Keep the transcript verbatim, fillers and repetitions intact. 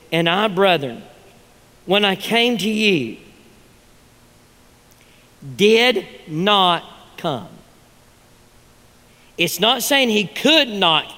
And I, brethren, when I came to you, did not come. It's not saying he could not